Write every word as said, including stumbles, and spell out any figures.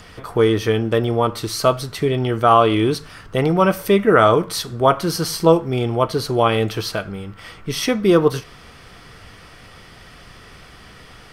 equation, then you want to substitute in your values, then you want to figure out what does the slope mean, what does the y-intercept mean. You should be able to